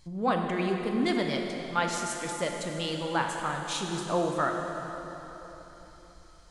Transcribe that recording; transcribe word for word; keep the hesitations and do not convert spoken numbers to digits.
Wonder you can live in it, my sister said to me the last time she was over.